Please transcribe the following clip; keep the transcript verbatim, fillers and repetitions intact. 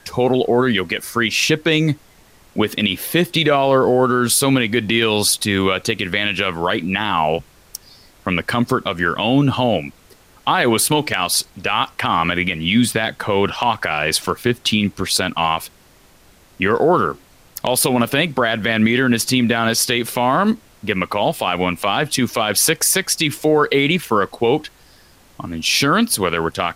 total order. You'll get free shipping with any fifty dollars orders. So many good deals to uh, take advantage of right now from the comfort of your own home. Iowa Smokehouse dot com. And again, use that code Hawkeyes for fifteen percent off your order. Also want to thank Brad Van Meter and his team down at State Farm. Give him a call, five one five, two five six, six four eight zero for a quote on insurance, whether we're talking